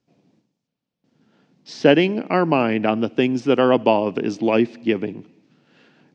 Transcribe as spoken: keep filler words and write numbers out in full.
Setting our mind on the things that are above is life-giving.